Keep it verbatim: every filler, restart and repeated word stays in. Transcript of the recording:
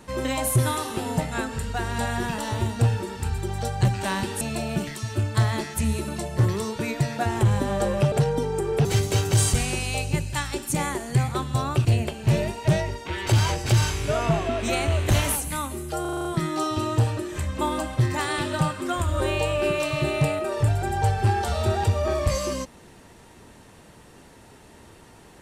Tresnomu ngambang Akati atimu bimbang Sing tak jalo omong ini Yen tresnoku mong karo kowe